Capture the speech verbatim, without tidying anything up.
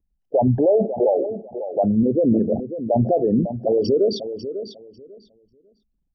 Quan plou, plou. Quan neva, neva. Quan fa vent, aleshores, aleshores, aleshores, aleshores,